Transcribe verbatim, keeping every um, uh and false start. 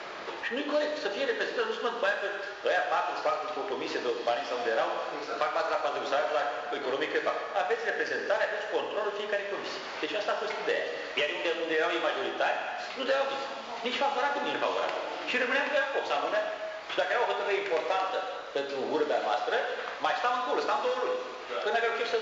Și nu-i corect să fie reprezentat, nu spun, băia că ăia patru fac într-o comisie de bani sau unde erau, fac patru la contribuționare la economică, fac. Aveți reprezentare, aveți controlul fiecare comisie. Deci asta a fost ideea. Iar unde, unde erau ei majoritari, nu deau nici. Nici favorabil, nici favorabil. Și rămâneam cu Iacob, să amânea. Și dacă era o hotărâre importantă pentru urmea noastră, mai stau în cură, stau două luni. Până aveau chef să